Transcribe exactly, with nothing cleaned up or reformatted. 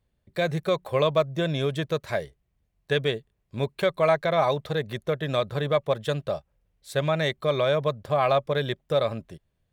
ଏକାଧିକ ଖୋଳବାଦ୍ୟ ନିୟୋଜିତ ଥାଏ, ତେବେ, ମୁଖ୍ୟ କଳାକାର ଆଉଥରେ ଗୀତଟି ନଧରିବା ପର୍ଯ୍ୟନ୍ତ ସେମାନେ ଏକ ଲୟବଦ୍ଧ ଆଳାପରେ ଲିପ୍ତ ରହନ୍ତି ।